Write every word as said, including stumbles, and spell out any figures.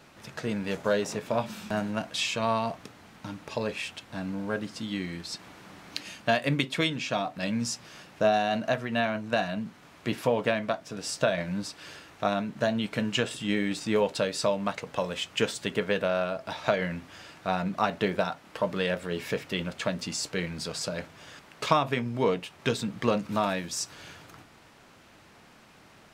to clean the abrasive off, and that's sharp and polished and ready to use. Now in between sharpenings, then every now and then, before going back to the stones, um, then you can just use the Autosol metal polish just to give it a, a hone. Um, I do that probably every fifteen or twenty spoons or so. Carving wood doesn't blunt knives.